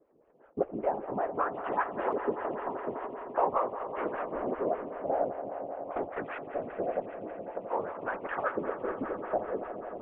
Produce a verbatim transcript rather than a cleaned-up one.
Looking down from my watch. Oh, oh.